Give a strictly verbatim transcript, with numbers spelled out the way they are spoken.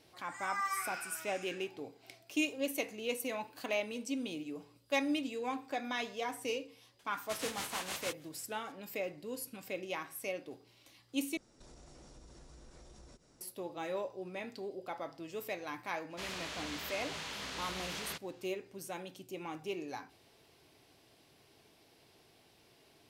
capable de satisfaire de l'étau. Qui recette liée, c'est un crème midi milieu. Crème milieu, crème maïa, c'est pas forcément ça nous fait douce là, nous fait douce, nous fait lié à sel tout. Ici, restaurant ou même tout, ou capable toujours faire la caille, ou moi même quand on fait, on juste pour tel pour amis qui te mandent là.